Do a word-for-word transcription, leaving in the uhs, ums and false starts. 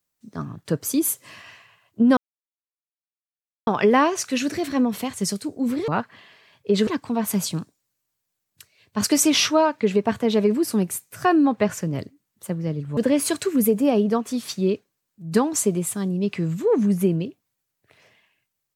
d'un top six. Non. non. Là, ce que je voudrais vraiment faire, c'est surtout ouvrir et je veux la conversation. Parce que ces choix que je vais partager avec vous sont extrêmement personnels. Ça, vous allez le voir. Je voudrais surtout vous aider à identifier dans ces dessins animés que vous, vous aimez,